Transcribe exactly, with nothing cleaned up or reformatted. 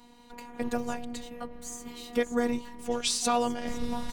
and delight. Get ready for Salome.